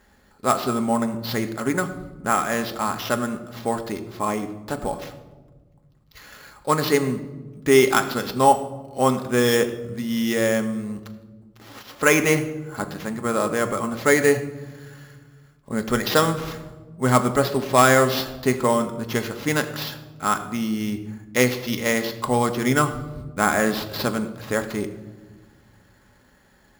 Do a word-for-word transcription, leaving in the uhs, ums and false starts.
That's in the Morningside Arena. That is a seven forty-five tip-off. On the same day, actually it's not, on the the um, Friday, I had to think about that there, but on the Friday, on the twenty-seventh, we have the Bristol Flyers take on the Cheshire Phoenix at the S G S College Arena. That is seven thirty